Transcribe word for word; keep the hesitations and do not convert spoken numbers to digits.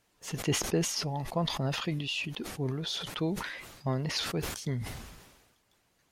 Cette espèce se rencontre en Afrique du Sud, au Lesotho et en Eswatini.